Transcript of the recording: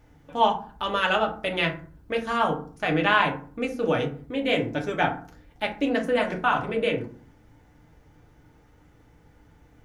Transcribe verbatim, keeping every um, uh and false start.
พอเอามาแล้วแบบเป็นไงไม่เข้าใส่ไม่ได้ไม่สวยไม่เด่นแต่คือแบบ acting นักแสดงหรือเปล่าที่ไม่เด่น